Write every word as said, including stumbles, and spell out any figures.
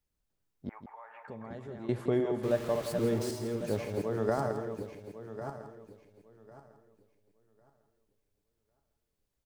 E o código que eu mais joguei foi o Black Ops dois. Já chegou a jogar? Já chegou a jogar?